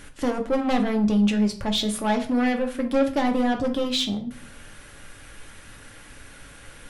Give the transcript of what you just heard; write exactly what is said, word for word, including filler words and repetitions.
Philip will never endanger his precious life, nor ever forgive Guy the obligation.